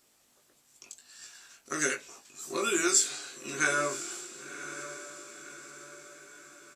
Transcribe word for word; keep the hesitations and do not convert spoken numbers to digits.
Okay, what it is, you have